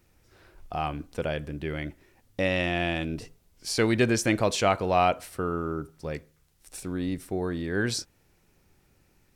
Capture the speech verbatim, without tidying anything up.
um, that I had been doing. And so we did this thing called Chocolat for like three, four years.